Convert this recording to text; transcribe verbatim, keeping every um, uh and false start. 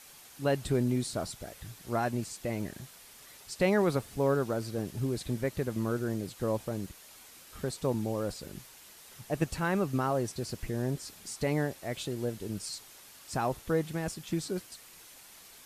led to a new suspect, Rodney Stanger. Stanger was a Florida resident who was convicted of murdering his girlfriend, Crystal Morrison. At the time of Molly's disappearance, Stanger actually lived in Southbridge, Massachusetts.